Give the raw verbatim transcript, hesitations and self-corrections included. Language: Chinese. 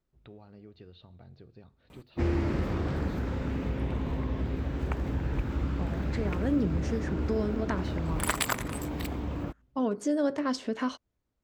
读完了又接着上班，只有这样就差不多。哦，这样，那你们是什么多伦多大学吗？哦，我记得那个大学它